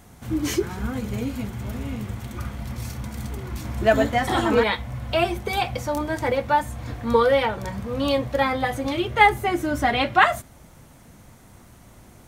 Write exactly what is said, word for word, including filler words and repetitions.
Ay, dejen pues. La volteas con la mira, este son unas arepas modernas. Mientras la señorita hace sus arepas,